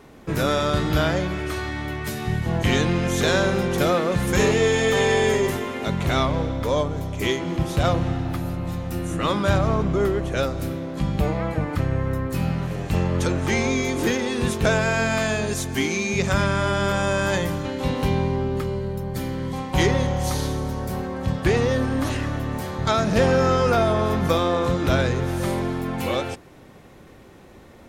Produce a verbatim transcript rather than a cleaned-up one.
The night in Santa Fe, a cowboy came south from Alberta to leave his past behind. It's been a hell of a life, but